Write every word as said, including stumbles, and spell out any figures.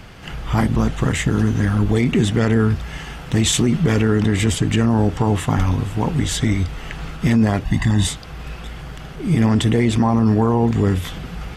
high blood pressure, their weight is better, they sleep better. There's just a general profile of what we see in that, because, you know, in today's modern world with